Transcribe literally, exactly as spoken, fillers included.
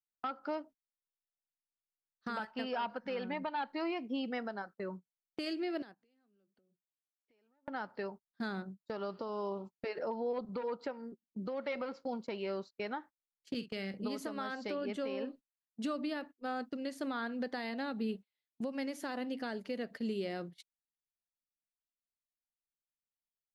नमक। हाँ बाकी आप नमक, तेल में हाँ। बनाते हो या घी में बनाते हो? तेल में बनाते हैं हम लोग तो। तेल में बनाते हो? हाँ। चलो तो फिर वो दो चम दो टेबल स्पून चाहिए उसके ना। ठीक है, ये दो चम्मच सामान तो चाहिए जो तेल। जो भी आप अ, तुमने सामान बताया ना अभी, वो मैंने सारा निकाल के रख लिया है अब।